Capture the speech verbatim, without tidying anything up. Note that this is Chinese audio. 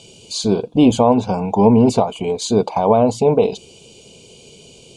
市立双城国民小学是台湾新北市